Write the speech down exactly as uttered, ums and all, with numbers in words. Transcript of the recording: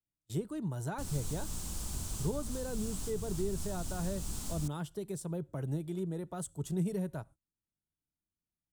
ये कोई मजाक है क्या? रोज मेरा न्यूज़पेपर देर से आता है और नाश्ते के समय पढ़ने के लिए मेरे पास कुछ नहीं रहता।